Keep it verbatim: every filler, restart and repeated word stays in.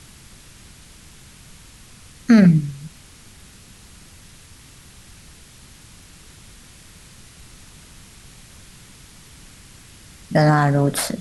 嗯。原来如此。